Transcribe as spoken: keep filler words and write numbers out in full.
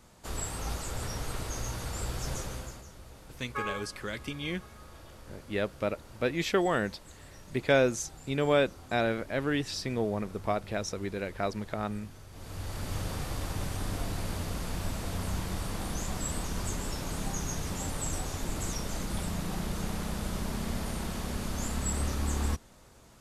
Think that I was correcting you? Uh, yep, but but you sure weren't. Because, you know what? Out of every single one of the podcasts that we did at Cosmicon,